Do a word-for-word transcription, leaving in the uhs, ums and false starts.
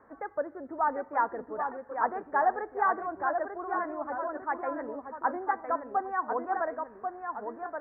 ಪರಿಶುದ್ಧವಾಗಿರುತ್ತೆ ಆ ಕರ್ಪೂರ. ಅದೇ ಕಲಬೆರಕೆ ಆಗಿರುವಂತಹ ಕರ್ಪೂರವನ್ನು ನೀವು ಹಚ್ಚುವಂತಹ ಟೈಮಲ್ಲಿ ಅದರಿಂದ ಕಪ್ಪನೆಯ ಹೊಗೆ ಬರ ಕಪ್ಪನೆಯ ಹೊಗೆ